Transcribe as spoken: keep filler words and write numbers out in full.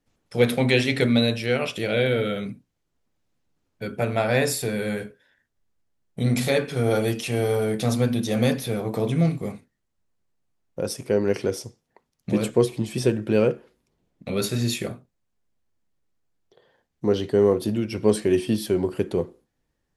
Pour être engagé comme manager, je dirais euh, euh, palmarès, euh, une crêpe euh, avec euh, quinze mètres de diamètre, euh, record du monde, quoi. Ah, c'est quand même la classe, hein. Et tu Ouais, penses qu'une fille, ça lui plairait? ah bah ça c'est sûr. Moi, j'ai quand même un petit doute. Je pense que les filles se moqueraient de toi.